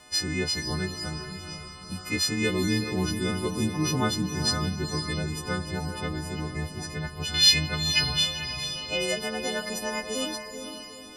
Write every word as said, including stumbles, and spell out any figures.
ese día se conectan y que ese día lo viven como si fueran roto, incluso más intensamente, porque la distancia muchas veces lo que hace es que las cosas se sientan mucho más. Evidentemente los que están aquí